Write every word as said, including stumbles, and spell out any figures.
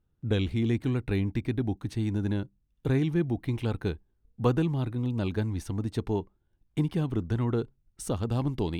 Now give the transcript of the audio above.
ഡൽഹിയിലേക്കുള്ള train ticket book ചെയ്യുന്നതിന് railway booking clerk ബദൽ മാർഗ്ഗങ്ങൾ നൽകാൻ വിസമ്മതിച്ചപ്പോ എനിക്ക് ആ വൃദ്ധനോട് സഹതാപം തോന്നി.